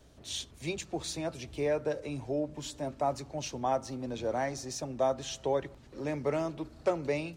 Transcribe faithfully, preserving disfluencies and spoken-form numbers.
vinte por cento de queda em roubos tentados e consumados em Minas Gerais. Esse é um dado histórico. Lembrando também